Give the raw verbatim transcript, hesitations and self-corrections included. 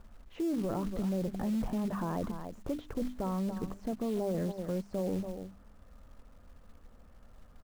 Shoes were often made of untanned hide, stitched with thongs with several layers for a sole.